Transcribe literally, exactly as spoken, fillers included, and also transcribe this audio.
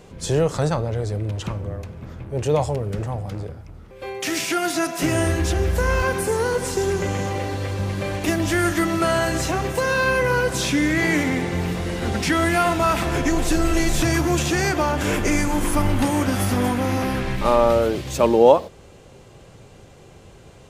其实很想在这个节目能唱歌了，因为知道后面原创环节。只剩下天真的自己，编织着满腔的热情。这样吧，用尽力气呼吸吧，义无反顾的走吧。呃，小罗。